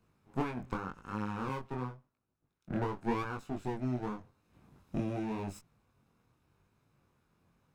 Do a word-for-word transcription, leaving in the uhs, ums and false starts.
cuenta a otro lo que ha sucedido y es